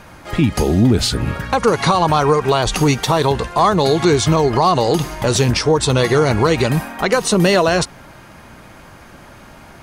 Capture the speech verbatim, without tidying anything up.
People listen. After a column I wrote last week titled, Arnold is no Ronald, as in Schwarzenegger and Reagan, I got some mail asking